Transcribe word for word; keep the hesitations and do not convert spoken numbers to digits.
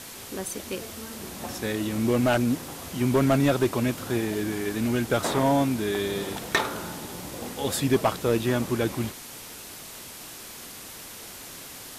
Bah, c'était... C'est une bonne, man... une bonne manière de connaître de, de nouvelles personnes, de... aussi de partager un peu la culture.